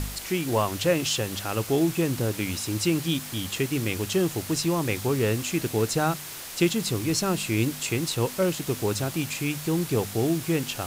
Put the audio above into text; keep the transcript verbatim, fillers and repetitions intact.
Street 网站审查了国务院的旅行建议，以确定美国政府不希望美国人去的国家。截至九月下旬，全球二十个国家地区拥有国务院常